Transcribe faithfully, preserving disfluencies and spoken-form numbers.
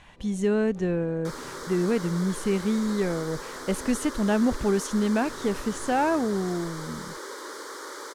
épisode euh, de, ouais, de mini-série. Euh. Est-ce que c'est ton amour pour le cinéma qui a fait ça ou...